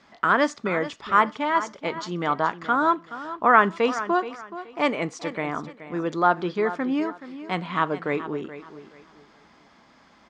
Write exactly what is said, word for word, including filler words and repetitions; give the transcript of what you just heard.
honest marriage podcast at gmail dot com or on Facebook and Instagram. We would love to hear from you, and have a great week.